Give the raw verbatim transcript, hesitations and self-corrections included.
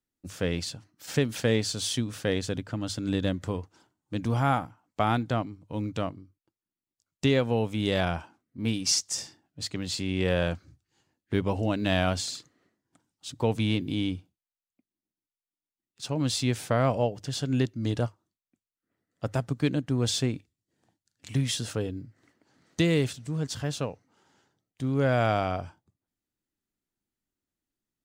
faser. Fem faser, syv faser, det kommer sådan lidt an på. Men du har barndom, ungdom. Der, hvor vi er mest, hvad skal man sige, øh, løber hornene af os. Så går vi ind i, jeg tror man siger fyrre år, det er sådan lidt midter. Og der begynder du at se lyset for enden. Derefter, du er halvtreds år. Du er